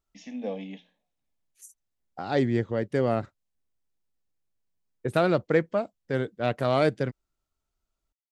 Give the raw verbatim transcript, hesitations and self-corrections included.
Difícil de oír. Ay, viejo, ahí te va. Estaba en la prepa, te- acababa de terminar